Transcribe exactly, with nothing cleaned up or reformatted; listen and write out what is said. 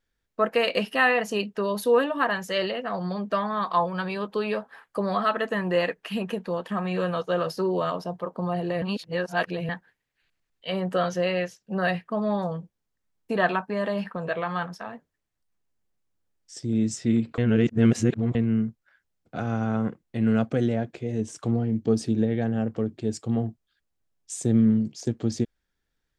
Porque es que, a ver, si tú subes los aranceles a un montón a, a un amigo tuyo, ¿cómo vas a pretender que, que tu otro amigo no te lo suba? O sea, por cómo es el inicio, o sea, que le- entonces, no es como tirar la piedra y esconder la mano, ¿sabes? Sí, sí, como no le- me como en, ah, en una pelea que es como imposible de ganar porque es como se, se pusieron